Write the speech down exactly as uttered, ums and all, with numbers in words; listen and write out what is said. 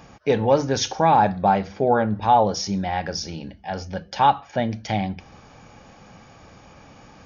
It was described by Foreign Policy magazine as the top think tank